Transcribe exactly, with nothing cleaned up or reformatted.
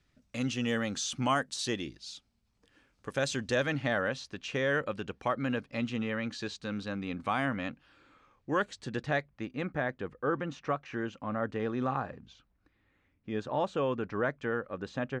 Engineering Smart Cities. Professor Devin Harris, the chair of the Department of Engineering Systems and the Environment, works to detect the impact of urban structures on our daily lives. He is also the director of the Center